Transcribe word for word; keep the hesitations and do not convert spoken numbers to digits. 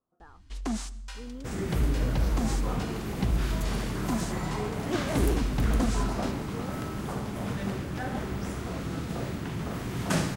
Bell. We need to